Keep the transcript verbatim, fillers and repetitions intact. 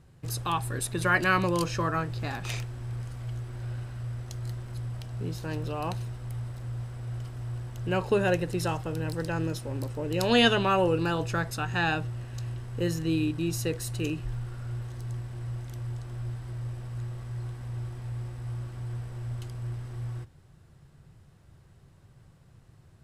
offers, because right now I'm a little short on cash. These things off. No clue how to get these off. I've never done this one before. The only other model with metal trucks I have is the D six T.